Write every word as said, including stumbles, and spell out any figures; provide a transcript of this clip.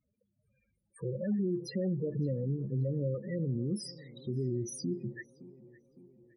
For every tender man among our enemies, he will receive a